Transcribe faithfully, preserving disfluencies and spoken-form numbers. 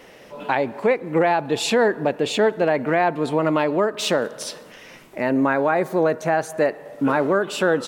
I quick grabbed a shirt, but the shirt that I grabbed was one of my work shirts. And my wife will attest that my work shirts